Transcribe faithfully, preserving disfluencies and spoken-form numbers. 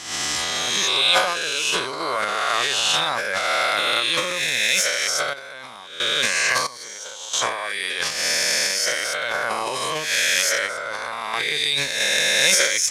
Marketing